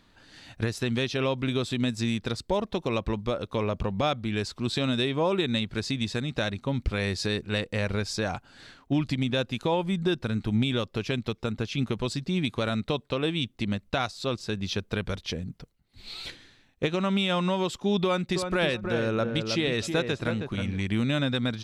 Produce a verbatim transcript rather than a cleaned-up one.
Resta invece l'obbligo sui mezzi di trasporto con la, prob- con la probabile esclusione dei voli e nei presidi sanitari comprese le R S A. Ultimi dati Covid, trentunomilaottocentottantacinque positivi, quarantotto le vittime, tasso al sedici virgola tre per cento. Economia, un nuovo scudo anti-spread, la B C E, state tranquilli, riunione d'emergenza